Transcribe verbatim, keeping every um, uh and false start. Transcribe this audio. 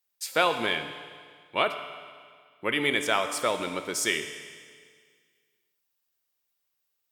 Feldman. What? What do you mean it's Alex Feldman with a C?